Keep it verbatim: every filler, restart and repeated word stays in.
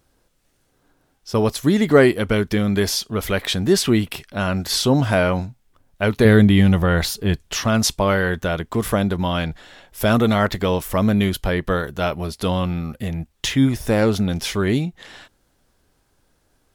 So what's really great about doing this reflection this week, and somehow out there in the universe, it transpired that a good friend of mine found an article from a newspaper that was done in two thousand three.